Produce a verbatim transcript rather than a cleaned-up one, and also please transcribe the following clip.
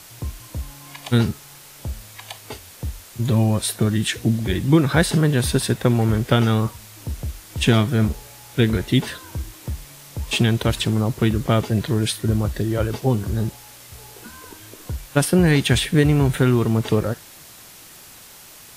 în două storage upgrade. Bun, hai să mergem să setăm momentan ce avem pregătit și ne întoarcem înapoi după aia pentru restul de materiale. Bun, ne plasăm noi aici și venim în felul următor.